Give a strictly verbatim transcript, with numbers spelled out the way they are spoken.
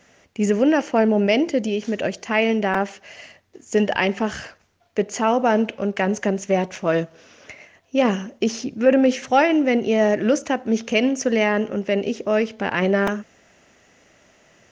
Diese wundervollen Momente, die ich mit euch teilen darf, sind einfach bezaubernd und ganz, ganz wertvoll. Ja, ich würde mich freuen, wenn ihr Lust habt, mich kennenzulernen und wenn ich euch bei einer